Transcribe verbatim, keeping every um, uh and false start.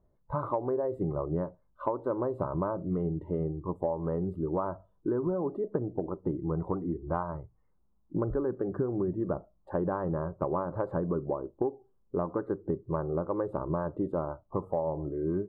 ถ้าเขาไม่ได้สิ่งเหล่านี้เขาจะไม่สามารถ maintain performance หรือว่า level ที่เป็นปกติเหมือนคนอื่นได้มันก็เลยเป็นเครื่องมือที่แบบใช้ได้นะแต่ว่าถ้าใช้บ่อยๆปุ๊บเราก็จะติดมันแล้วก็ไม่สามารถที่จะ perform หรือ